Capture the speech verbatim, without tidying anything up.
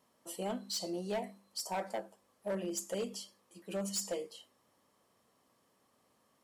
Opción Semilla, Startup, Early Stage y Growth Stage.